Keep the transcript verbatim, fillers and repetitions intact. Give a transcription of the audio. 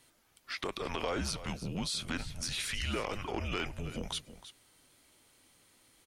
Statt an Reisebüros wenden sich viele an Online-Buchungs-